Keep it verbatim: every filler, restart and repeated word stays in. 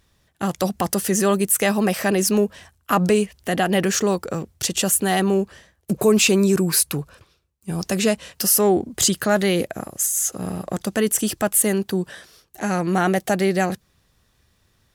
toho patofyziologického mechanismu, aby teda nedošlo k předčasnému ukončení růstu. Jo, takže to jsou příklady z ortopedických pacientů. Máme tady dal